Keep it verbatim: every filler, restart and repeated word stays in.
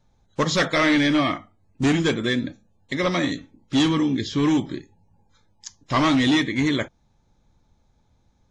කොටසක් අරගෙන එනවා බිරිඳට දෙන්න. ඒක තමයි පියවරුන්ගේ ස්වරූපේ. Taman එළියට ගිහිල්ලා